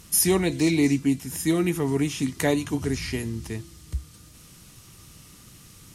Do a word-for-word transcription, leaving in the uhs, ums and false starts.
L'azione delle ripetizioni favorisce il carico crescente.